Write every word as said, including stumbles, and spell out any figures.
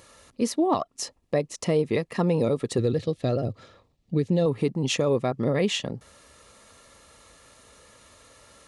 "Is what?" begged Tavia, coming over to the little fellow, with no hidden show of admiration.